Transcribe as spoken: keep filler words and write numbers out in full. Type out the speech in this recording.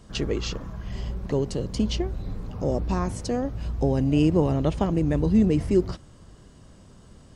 situation. Go to a teacher or a pastor or a neighbor or another family member who you may feel